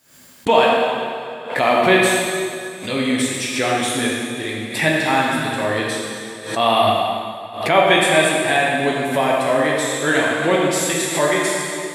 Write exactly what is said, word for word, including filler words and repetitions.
But Kyle Pitts, no usage. Jonnu Smith getting ten times the targets. Uh, Kyle Pitts hasn't had more than five targets, or no, more than six targets